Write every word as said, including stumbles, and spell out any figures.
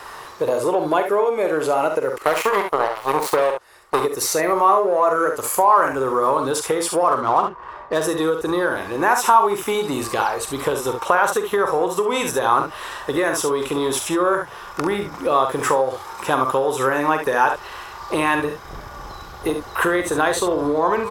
that has little micro emitters on it that are pressure equalizing, so they get the same amount of water at the far end of the row, in this case watermelon, as they do at the near end. And that's how we feed these guys, because the plastic here holds the weeds down, again, so we can use fewer weed uh, control chemicals or anything like that, and it creates a nice little warm